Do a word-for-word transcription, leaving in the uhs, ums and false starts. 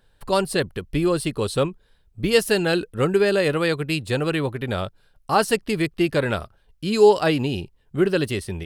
Concept, POC కోసం BSNL రెండువేల ఇరవై ఒకటి జనవరి ఒకటిన ఆసక్తి వ్యక్తీకరణ, ఇఒఐ ని విడుదల చేసింది.